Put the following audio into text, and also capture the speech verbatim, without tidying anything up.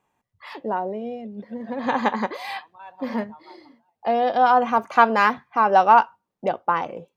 ล้อเล่น เออ ๆ เอา ทำ ทำนะ ทำแล้วก็เดี๋ยวไป